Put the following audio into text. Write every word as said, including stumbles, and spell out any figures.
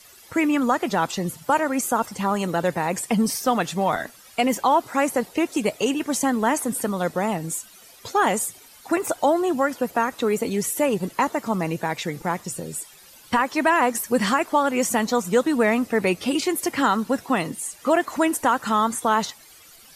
premium luggage options, buttery soft Italian leather bags, and so much more. And is all priced at fifty to eighty percent less than similar brands. Plus, Quince only works with factories that use safe and ethical manufacturing practices. Pack your bags with high-quality essentials you'll be wearing for vacations to come with Quince. Go to quince.com slash